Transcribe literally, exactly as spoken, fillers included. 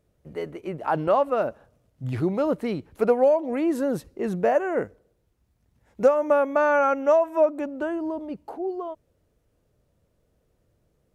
Anova, humility for the wrong reasons, is better.